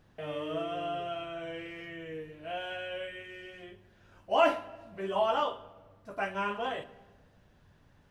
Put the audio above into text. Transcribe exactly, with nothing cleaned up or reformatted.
เอ้ยเอ้ยโอ๊ยไม่รอแล้วจะแต่งงานเว้ย